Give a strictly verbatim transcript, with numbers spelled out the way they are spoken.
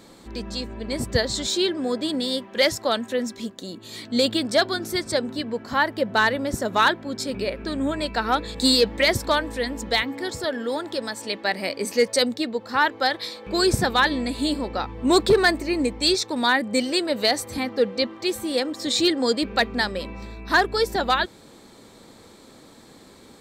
Chief minister Sushil Modi ने एक press conference भी की, लेकिन जब उनसे चमकी बुखार के बारे में सवाल पूछे गए तो उन्होंने कहा कि ये प्रेस कॉन्फ्रेंस बैंकर्स और लोन के मसले पर है, इसलिए चमकी बुखार पर कोई सवाल नहीं होगा। मुख्यमंत्री नीतीश कुमार दिल्ली में व्यस्त हैं तो डिप्टी सीएम सुशील मोदी पटना में। हर कोई सवाल